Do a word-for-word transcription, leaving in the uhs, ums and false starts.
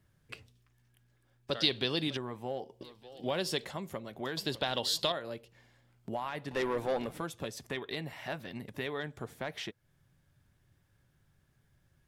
But the ability to revolt, what does it come from? Like, where's this battle start? Like, why did they revolt in the first place? If they were in heaven, if they were in perfection,